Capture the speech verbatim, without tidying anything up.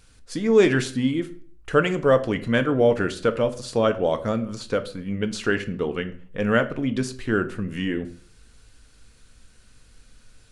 See you later, Steve. Turning abruptly, Commander Walters stepped off the slidewalk onto the steps of the administration building and rapidly disappeared from view.